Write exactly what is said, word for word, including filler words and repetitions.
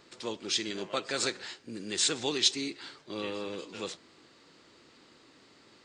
в това отношение. Но пак казах, не са водещи а, в